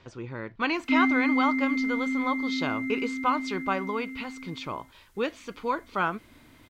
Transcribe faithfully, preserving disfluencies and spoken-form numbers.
as we heard. My name's Catherine. Welcome to the Listen Local show. It is sponsored by Lloyd Pest Control with support from